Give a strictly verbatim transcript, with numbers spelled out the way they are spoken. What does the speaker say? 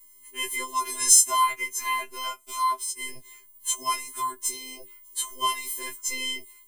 If you look at this stock, it's had the pops in twenty thirteen, twenty fifteen,